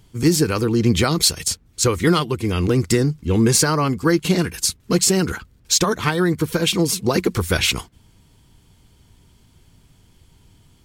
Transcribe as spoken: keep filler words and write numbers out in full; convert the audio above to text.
visit other leading job sites. So if you're not looking on LinkedIn, you'll miss out on great candidates like Sandra. Start hiring professionals like a professional.